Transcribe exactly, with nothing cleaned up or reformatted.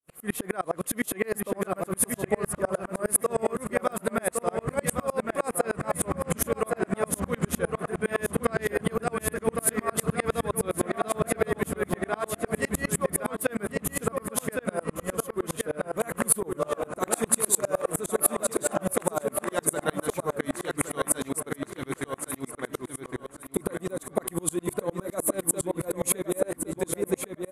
finisce grava, co oczywiście jest to, może oczywiście polskie, ale no jest to równie ważny mecz, tak? Równie ważny mecz, pracę naszą w przyszłym roku, nie oszukujmy się. Gdyby tutaj nie udało się tego utrzymać, to nie wiadomo co by było, nie wiadomo gdzie mielibyśmy gdzie grać, nie wiedzieliśmy o co walczymy, nie wiedzieliśmy o co świetne, nie oszukujmy się. Brak słów, tak się cieszę, zresztą się też kibicowałem. Jak zagrali nasi hokeiści, jak byś to ocenił, specyficznie by ty ocenił z meczu? Tutaj widać chłopaki włożyli w to mega serce, bo grali u siebie i też wiedzę siebie.